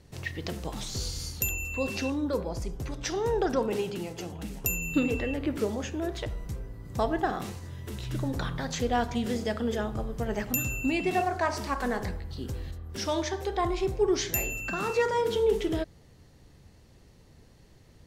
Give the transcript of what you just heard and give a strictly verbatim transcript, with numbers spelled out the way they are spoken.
To be the boss. প্রচন্ড বসি, প্রচন্ড ডমিনেটিং একজন মহিলা। মেয়েটার নাকি প্রমোশন হয়েছে, হবে না? কিরকম কাটা ছেঁড়া ক্লিভেজ দেখানো, জামা কাপড় পরা দেখো না। মেয়েদের আবার কাজ থাকা না থাকে কি, সংসার তো টানে সেই পুরুষরাই, কাজ আদায়ের জন্য একটু না